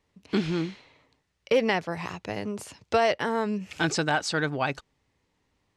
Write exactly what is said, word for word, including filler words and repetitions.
Mm-hmm. It never happens. But um, and so that's sort of why